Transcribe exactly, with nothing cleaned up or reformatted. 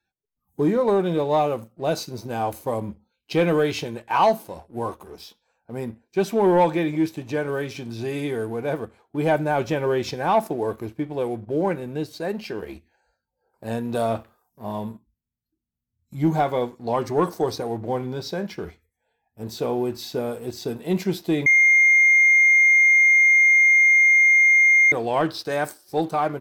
Well, you're learning a lot of lessons now from Generation Alpha workers. I mean, just when we're all getting used to Generation Z or whatever, we have now Generation Alpha workers, people that were born in this century. And uh, um, you have a large workforce that were born in this century. And so it's uh, it's an interesting, a large staff, full-time